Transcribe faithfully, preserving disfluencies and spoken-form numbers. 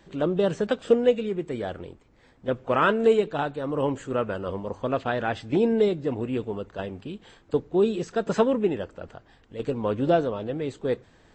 लंबे अरसे तक सुनने के लिए भी तैयार नहीं थी। जब कुरान ने यह कहा कि अमरहुम शूरा बैनहुम और खुलफाए राशिदीन ने एक जमहूरी हुकूमत कायम की, तो कोई इसका तसव्वुर भी नहीं रखता था। लेकिन मौजूदा जमाने में इसको एक